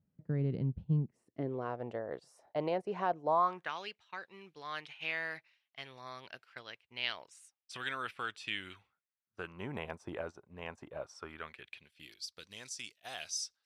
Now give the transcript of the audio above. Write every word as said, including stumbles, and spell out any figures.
decorated in pinks and lavenders. And Nancy had long Dolly Parton blonde hair and long acrylic nails. So we're going to refer to the new Nancy as Nancy S, so you don't get confused. But Nancy S